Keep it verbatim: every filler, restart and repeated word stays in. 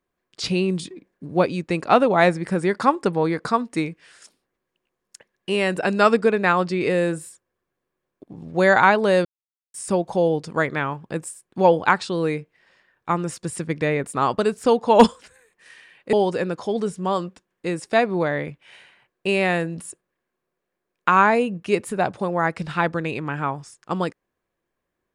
change what you think otherwise because you're comfortable, you're comfy. And another good analogy is where I live, it's so cold right now. It's, well, actually on the specific day it's not, but it's so cold. It's cold, and the coldest month is February. And I get to that point where I can hibernate in my house. I'm like,